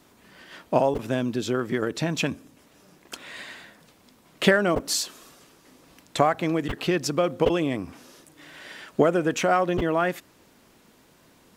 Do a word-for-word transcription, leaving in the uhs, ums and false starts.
All of them deserve your attention. Care notes. Talking with your kids about bullying. Whether the child in your life